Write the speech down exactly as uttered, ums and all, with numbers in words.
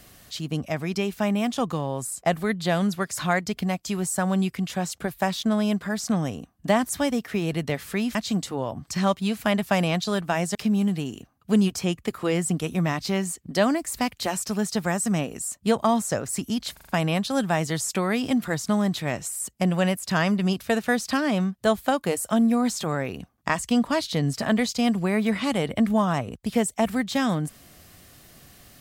achieving everyday financial goals. Edward Jones works hard to connect you with someone you can trust professionally and personally. That's why they created their free matching tool to help you find a financial advisor community. When you take the quiz and get your matches, don't expect just a list of resumes. You'll also see each financial advisor's story and personal interests. And when it's time to meet for the first time, they'll focus on your story, asking questions to understand where you're headed and why. Because Edward Jones